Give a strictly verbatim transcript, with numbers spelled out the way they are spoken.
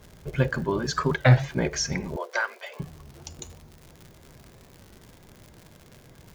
applicable is called F-mixing or damping.